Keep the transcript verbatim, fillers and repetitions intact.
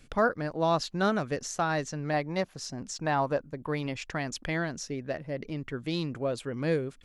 apartment lost none of its size and magnificence now that the greenish transparency that had intervened was removed.